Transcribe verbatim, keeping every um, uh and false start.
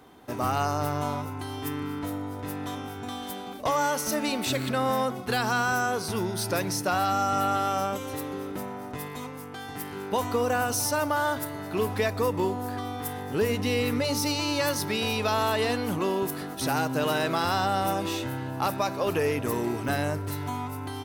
O lásce vím všechno, drahá, zůstaň stát. Pokora sama, kluk jako buk, lidi mizí a zbývá jen hluk. Přátelé máš a pak odejdou hned.